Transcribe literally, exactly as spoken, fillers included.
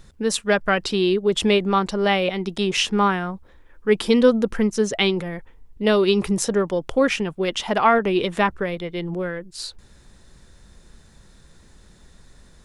This repartee, which made Montalais and De Guiche smile, rekindled the prince's anger, no inconsiderable portion of which had already evaporated in words.